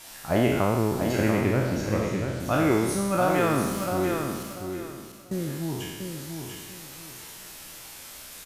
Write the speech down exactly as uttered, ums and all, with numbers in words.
아예 바로 자리매김 할 수 있을 것 같아요. 만약에 우승을 하면